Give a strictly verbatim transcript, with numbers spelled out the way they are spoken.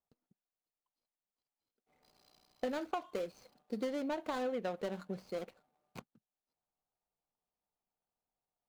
Yn anffodus, dydi ddim ar gael i ddod i'r achlysur.